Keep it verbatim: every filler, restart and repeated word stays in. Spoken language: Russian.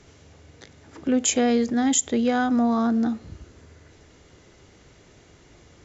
включай знай что я моана